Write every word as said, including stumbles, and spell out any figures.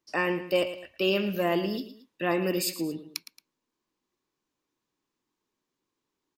and Tame Valley Primary School.